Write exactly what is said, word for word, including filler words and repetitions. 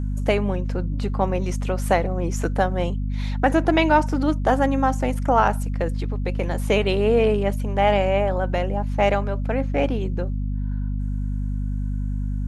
Gostei muito de como eles trouxeram isso também. Mas eu também gosto do- das animações clássicas, tipo Pequena Sereia, Cinderela, Bela e a Fera é o meu preferido.